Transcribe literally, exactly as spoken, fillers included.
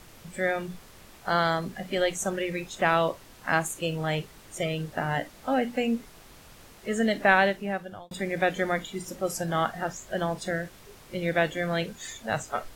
room. Um, I feel like somebody reached out asking, like, saying that, oh, I think, isn't it bad if you have an altar in your bedroom? Aren't you supposed to not have an altar in your bedroom? Like, that's not